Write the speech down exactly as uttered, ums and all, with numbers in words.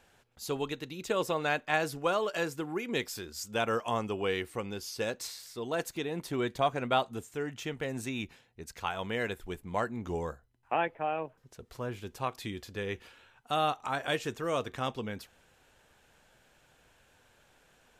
So we'll get the details on that, as well as the remixes that are on the way from this set. So let's get into it, talking about The Third Chimpanzee. It's Kyle Meredith with Martin Gore. Hi, Kyle. It's a pleasure to talk to you today. Uh, I, I should throw out the compliments.